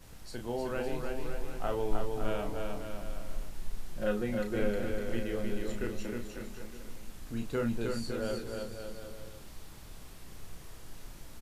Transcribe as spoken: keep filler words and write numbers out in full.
So go already. I will, I will um, uh, uh, link, link the uh, video in the description. Return this. Uh,